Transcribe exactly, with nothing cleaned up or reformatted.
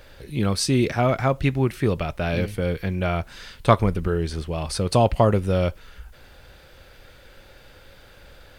you know, see how, how people would feel about that. Mm. if uh, and uh, talking with the breweries as well. So it's all part of the